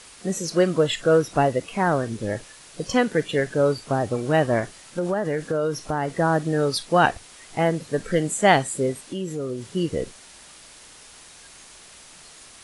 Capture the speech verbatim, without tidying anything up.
Missus Wimbush goes by the calendar. The temperature goes by the weather. The weather goes by God knows what, and the princess is easily heated.